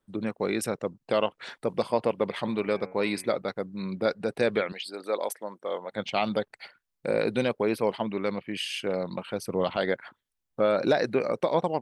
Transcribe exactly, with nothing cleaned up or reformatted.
الدنيا كويسه. طب تعرف، طب ده خطر، ده بالحمد لله ده كويس، لا ده كان ده ده تابع مش زلزال اصلا، انت ما كانش عندك. آه، الدنيا كويسه والحمد لله ما فيش آه، مخاسر ولا حاجه. فلا الد- اه طبعا